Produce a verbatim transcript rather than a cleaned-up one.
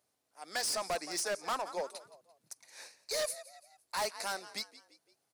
I met somebody. He said, man of God, if I can be